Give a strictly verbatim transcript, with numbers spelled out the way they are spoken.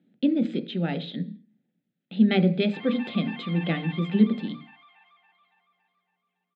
In this situation, he made a desperate attempt to regain his liberty.